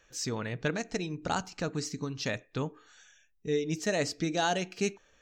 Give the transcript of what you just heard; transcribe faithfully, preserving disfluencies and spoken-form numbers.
Per mettere in pratica questi concetti, eh, inizierei a spiegare che